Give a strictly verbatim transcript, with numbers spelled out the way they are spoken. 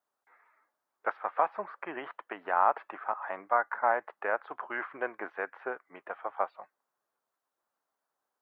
Das Verfassungsgericht bejaht die Vereinbarkeit der zu prüfenden Gesetze mit der Verfassung.